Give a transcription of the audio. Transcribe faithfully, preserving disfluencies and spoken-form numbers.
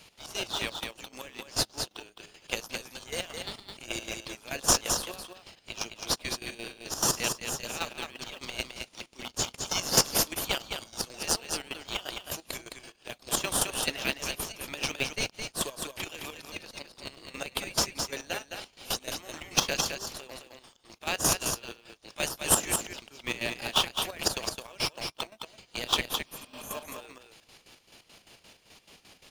disais, j'ai entendu moi les discours de Cazeneuve hier et de Valls hier soir, et je pense que c'est rare de le dire, mais les politiques disent ce qu'il faut dire, ils ont raison de le dire, il faut que la conscience généralisée, la majorité soit plus révoltée, parce qu'on accueille ces nouvelles-là, finalement l'une chasse l'autre, on passe, on passe dessus, mais à chaque fois elle se rapproche dans le temps, et à chaque fois on forme